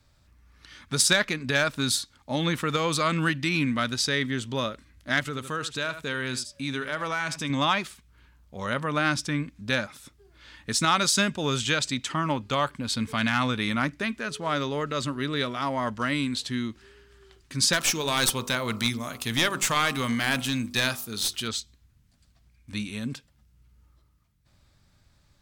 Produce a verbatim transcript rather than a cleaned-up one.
The second death is only for those unredeemed by the Savior's blood. After the first death, there is either everlasting life or everlasting death. It's not as simple as just eternal darkness and finality, and I think that's why the Lord doesn't really allow our brains to conceptualize what that would be like. Have you ever tried to imagine death as just the end?